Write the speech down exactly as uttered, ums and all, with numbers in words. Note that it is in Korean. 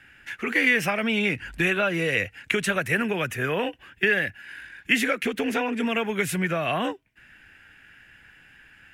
그렇게 예, 사람이 뇌가 예, 교차가 되는 것 같아요. 예, 이 시각 교통 상황 좀 알아보겠습니다.